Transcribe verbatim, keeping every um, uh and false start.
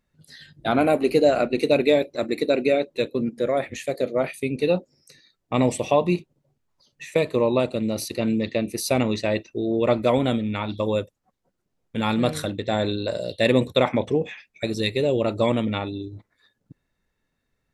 يعني انا قبل كده قبل كده رجعت قبل كده رجعت كنت رايح، مش فاكر رايح فين كده، انا وصحابي. مش فاكر والله، كان بس كان كان في الثانوي ساعتها، ورجعونا من على البوابه، من على مم. المدخل بتاع ال- تقريبا كنت رايح مطروح حاجه زي كده، ورجعونا من على